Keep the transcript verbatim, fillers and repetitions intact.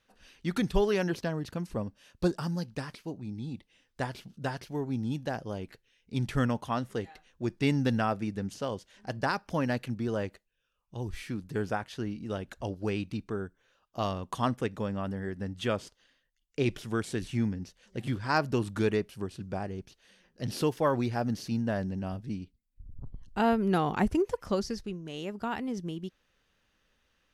You can totally understand where he's coming from. But I'm like, that's what we need. That's that's where we need that like internal conflict yeah. within the Na'vi themselves. At that point, I can be like, oh shoot, there's actually like a way deeper uh, conflict going on there than just apes versus humans. Like you have those good apes versus bad apes, and so far we haven't seen that in the Na'vi. Um, no, I think the closest we may have gotten is maybe